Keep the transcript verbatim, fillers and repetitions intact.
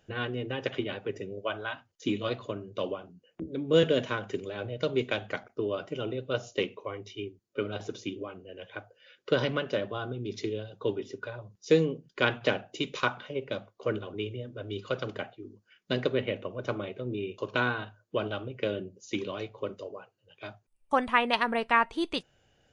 หน้าเนี่ยน่าจะขยายไปถึงวันละสี่ร้อยคนต่อวันเมื่อเดินทางถึงแล้วเนี่ยต้องมีการกักตัวที่เราเรียกว่า state quarantine เป็นเวลาสิบสี่วันนะครับเพื่อให้มั่นใจว่าไม่มีเชื้อโควิด สิบเก้า ซึ่งการจัดที่พักให้กับคนเหล่านี้เนี่ยมันมีข้อจำกัดอยู่นั่นก็เป็นเหตุผลว่าทำไมต้องมีโควต้าวันละไม่เกินสี่ร้อยคนต่อวันนะครับคนไทยในอเมริกาที่ติด